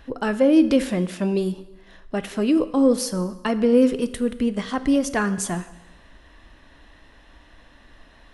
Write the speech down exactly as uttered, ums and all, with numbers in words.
who are very different from me. But for you also, I believe it would be the happiest answer.